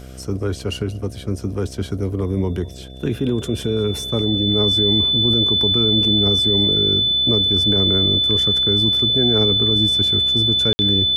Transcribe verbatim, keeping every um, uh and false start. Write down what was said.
C dwadzieścia sześć dwa tysiące dwadzieścia siedem w nowym obiekcie. W tej chwili uczę się w starym gimnazjum, w budynku po byłym gimnazjum na dwie zmiany. Troszeczkę jest utrudnienia, ale rodzice się już przyzwyczaili.